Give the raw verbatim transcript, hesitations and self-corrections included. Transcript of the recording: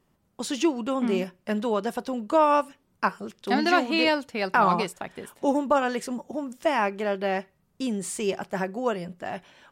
Och så gjorde hon mm. det ändå. Därför att hon gav allt. Ja, men det var gjorde, helt, helt ja, magiskt faktiskt. Och hon bara liksom, hon vägrade inse att det här går inte.